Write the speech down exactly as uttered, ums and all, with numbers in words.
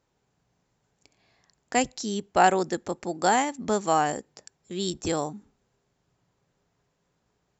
какие породы попугаев бывают видео